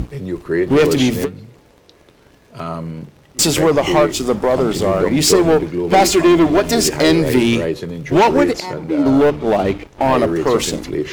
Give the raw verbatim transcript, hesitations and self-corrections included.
And you'll create we have to be. Um, this is where the hearts of the brothers are. You say, well, Pastor David, what does envy, what would envy look like on a person?